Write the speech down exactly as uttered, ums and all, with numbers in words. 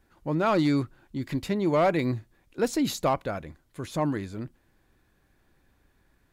Well, now you, you continue adding. Let's say you stopped adding for some reason.